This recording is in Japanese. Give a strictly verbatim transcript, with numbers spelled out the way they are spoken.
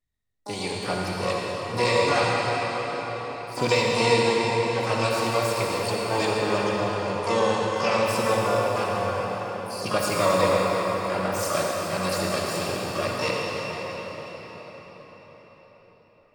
ていう感じで、で、まあ、フレ英語を話しますけど、そこを横は日本語とフランス語もあの東側では話したり話してたりするみたいで。